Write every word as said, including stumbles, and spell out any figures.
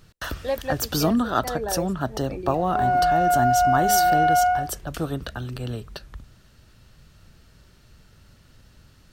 Als besondere Attraktion hat der Bauer einen Teil seines Maisfeldes als Labyrinth angelegt.